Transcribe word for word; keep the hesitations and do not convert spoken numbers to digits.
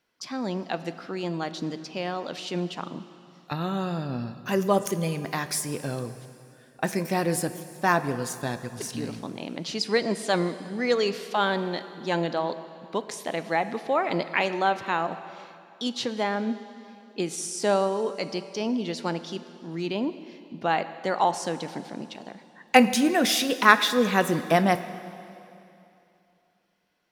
telling of the Korean legend The Tale of Shimchong. Ah, I love the name Axio. I think that is a fabulous, fabulous it's a beautiful name. name. And she's written some really fun young adult books that I've read before, and I love how each of them is so addicting. You just want to keep reading, but they're all so different from each other. And do you know she actually has an M F